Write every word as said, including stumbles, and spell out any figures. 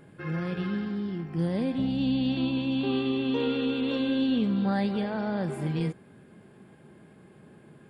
Гори, гори, моя звезда.